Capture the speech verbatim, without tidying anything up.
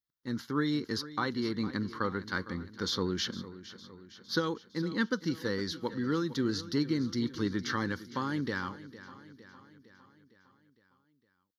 And three is ideating and prototyping the solution. So in the empathy phase, what we really do is dig in deeply to try to find out